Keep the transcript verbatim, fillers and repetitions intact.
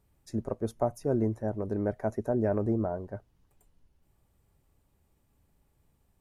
il proprio spazio all'interno del mercato italiano dei manga.